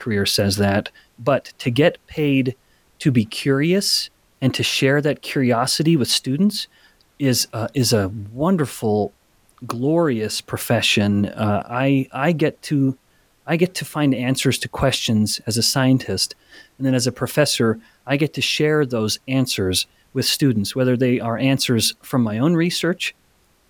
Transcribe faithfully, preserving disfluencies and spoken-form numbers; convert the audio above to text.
career says that. But to get paid to be curious and to share that curiosity with students is uh, is a wonderful, glorious profession. Uh, I I get to I get to find answers to questions as a scientist, and then as a professor, I get to share those answers with students, whether they are answers from my own research